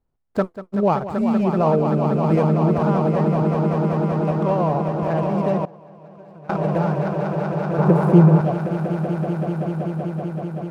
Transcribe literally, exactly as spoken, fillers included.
จังหวะที่เราเรียนรู้ท่าแล้วก็แพรรี่ได้ทำได้จะฟิน